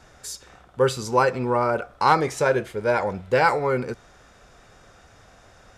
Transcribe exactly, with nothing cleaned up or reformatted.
versus Lightning Rod. I'm excited for that one. That one is